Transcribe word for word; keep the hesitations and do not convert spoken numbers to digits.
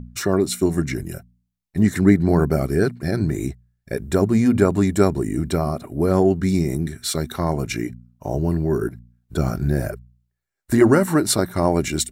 Charlottesville, Virginia, and you can read more about it and me at w w w dot wellbeing psychology, all one word, dot net. The irreverent psychologist